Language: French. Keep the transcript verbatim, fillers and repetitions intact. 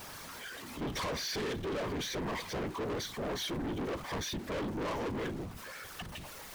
Le tracé de la rue Saint-Martin correspond à celui de la principale voie romaine.